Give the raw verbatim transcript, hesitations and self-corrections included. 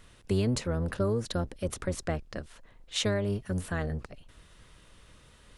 The interim closed up its perspective, surely and silently.